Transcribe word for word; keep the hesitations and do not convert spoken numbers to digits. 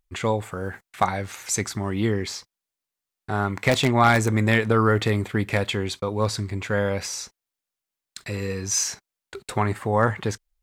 control for five, six more years. Um, catching wise, I mean, they're, they're rotating three catchers, but Wilson Contreras is twenty-four, just